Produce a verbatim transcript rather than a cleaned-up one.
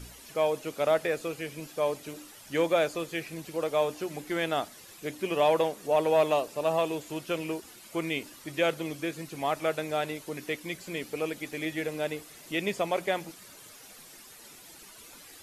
కావచ్చు, karate associations కావచ్చు, yoga association నుంచి కూడా కావచ్చు ముఖ్యమైన వ్యక్తులు రావడం, వాళ్ళ వాళ్ళ సలహాలు సూచనలు, కొన్ని విద్యార్థులను ఉద్దేశించి మాట్లాడడం కానీ, కొన్ని టెక్నిక్స్ని పిల్లలకి తెలియజేయడం కానీ, ఎన్ని సమ్మర్ క్యాంప్